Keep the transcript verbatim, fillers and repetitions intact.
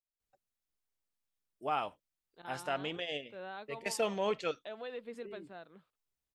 Wow, hasta a mí Ajá, te me... da Es que son como... muchos. Es muy difícil Sí. pensarlo.